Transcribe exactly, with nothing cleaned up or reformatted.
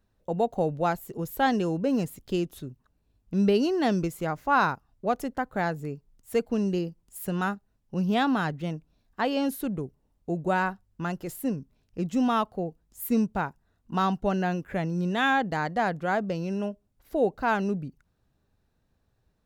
ɔbɔkɔ ɔboase osane obenya siketu. Mbenyin na mbesiafo a wɔte takraze, sekunde, sema, ohia maadwen, ayensudo, ogua, mankesim, ejumako, simpa, mamponankran nyinaa daadaa driver yi no fo kaa no bi.